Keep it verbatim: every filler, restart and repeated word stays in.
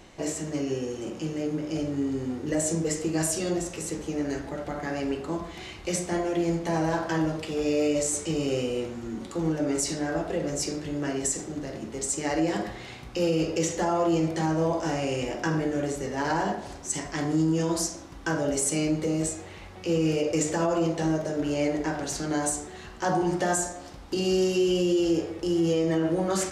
En, el, en, en las investigaciones que se tienen en el cuerpo académico están orientadas a lo que es, eh, como lo mencionaba, prevención primaria, secundaria y terciaria. Eh, está orientado a, a menores de edad, o sea, a niños, adolescentes. Eh, está orientado también a personas adultas y, y en algunos